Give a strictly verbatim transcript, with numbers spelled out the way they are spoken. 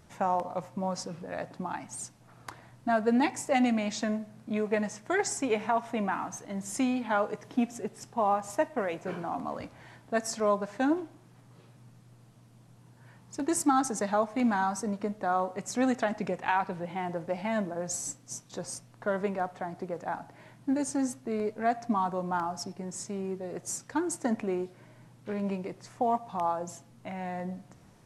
fell of most of the rat mice. Now, the next animation, you're going to first see a healthy mouse and see how it keeps its paw separated normally. Let's roll the film. So this mouse is a healthy mouse, and you can tell it's really trying to get out of the hand of the handlers. It's just curving up, trying to get out. And this is the rat model mouse. You can see that it's constantly wringing its forepaws and